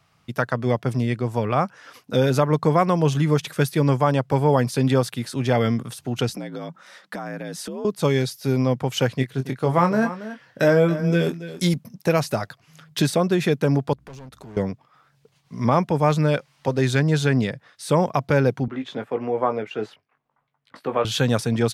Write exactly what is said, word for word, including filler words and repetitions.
i taka była pewnie jego wola, zablokowano możliwość kwestionowania powołań sędziowskich z udziałem współczesnego K R S-u, co jest no, powszechnie krytykowane. I teraz tak, czy sądy się temu podporządkują? Mam poważne podejrzenie, że nie. Są apele publiczne formułowane przez stowarzyszenia sędziowskie